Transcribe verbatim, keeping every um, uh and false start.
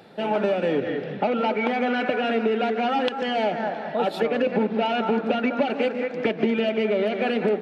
ਮੁੰਡਿਆਂ ਨੇ ਉਹ ਲੱਗ ਗਈਆਂ ਗੱਲਾਂ ਟਿਕਾਣੇ ਮੇਲਾ ਕਾਹਦਾ ਜਿੱਤਿਆ ਅੱਜ ਕਹਿੰਦੇ ਬੂਟਾਂ ਬੂਟਾਂ ਦੀ ਭਰ ਕੇ ਗੱਡੀ ਲੈ ਕੇ ਗਏ ਆ ਘਰੇ।